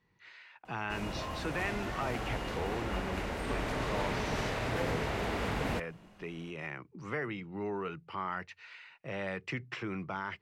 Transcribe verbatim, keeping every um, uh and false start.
And so then I kept going and went across the, the uh, very rural part uh, to Clunback.